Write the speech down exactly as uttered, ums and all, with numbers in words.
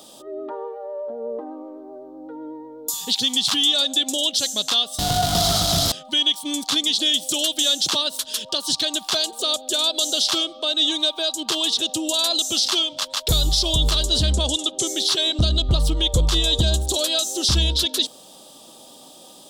Ich kling nicht wie ein Dämon, check mal das. Wenigstens kling ich nicht so wie ein Spaß. Dass ich keine Fans hab, ja man, das stimmt. Meine Jünger werden durch Rituale bestimmt. Kann schon sein, dass ich ein paar Hunde für mich schäme. Deine Blasphemie kommt dir jetzt teuer zu stehen. Schick dich